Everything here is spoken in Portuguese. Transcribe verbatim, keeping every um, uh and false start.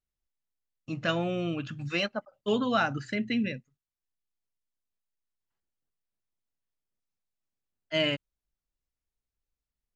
Então, tipo, venta pra todo lado, sempre tem vento. É,